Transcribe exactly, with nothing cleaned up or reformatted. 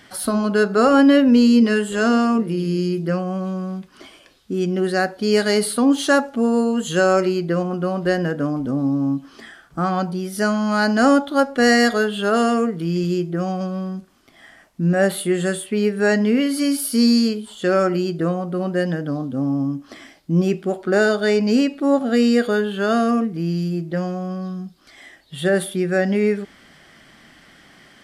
Sont de bonnes mines jolies dons. Il nous a tiré son chapeau, joli don, don, don, don, don, en disant à notre père, joli don. Monsieur, je suis venu ici, joli don, don, don, don, don, ni pour pleurer, ni pour rire, joli don. Je suis venu